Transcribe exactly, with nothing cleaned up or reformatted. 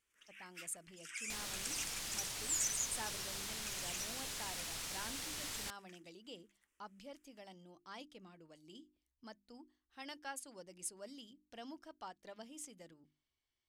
ಶಾಸಕಾಂಗ ಸಭೆಯ ಚುನಾವಣೆ ಮತ್ತು ಸಾವಿರದ ಒಂಬೈನೂರ ಮೂವತ್ತಾರರ ಪ್ರಾಂತೀಯ ಚುನಾವಣೆಗಳಿಗೆ ಅಭ್ಯರ್ಥಿಗಳನ್ನು ಆಯ್ಕೆ ಮಾಡುವಲ್ಲಿ ಮತ್ತು ಹಣಕಾಸು ಒದಗಿಸುವಲ್ಲಿ ಪ್ರಮುಖ ಪಾತ್ರ ವಹಿಸಿದರು.